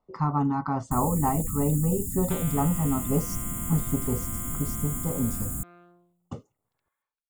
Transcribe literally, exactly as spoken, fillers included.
Kawanagasow Light Railway führte entlang der Nordwest- und Südwestküste der Insel.